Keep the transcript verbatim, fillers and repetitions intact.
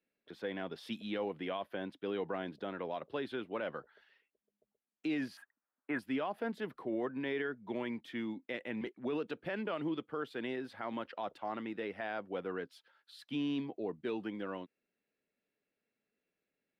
to say now the C E O of the offense. Billy O'Brien's done it a lot of places, whatever. Is is the offensive coordinator going to, and, and will it depend on who the person is, how much autonomy they have, whether it's scheme or building their own?